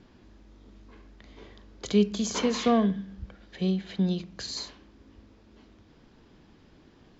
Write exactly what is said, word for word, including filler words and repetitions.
третий сезон феи винкс